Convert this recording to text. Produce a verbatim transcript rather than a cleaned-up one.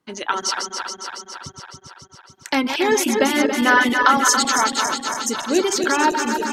And here's the band nine ounce structure that we described in the